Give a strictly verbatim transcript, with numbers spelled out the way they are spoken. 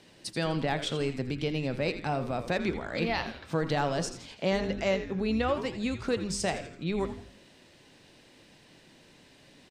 It's filmed actually at the beginning of eight, of uh, February yeah. for Dallas, and and we know that you couldn't say you were.